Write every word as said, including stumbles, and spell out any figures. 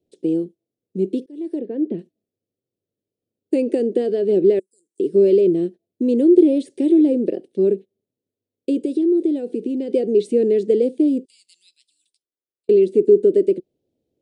Veo, me pica la garganta. Encantada de hablar contigo, Elena. Mi nombre es Caroline Bradford y te llamo de la oficina de admisiones del F I T de Nueva York, el Instituto de Tecnología.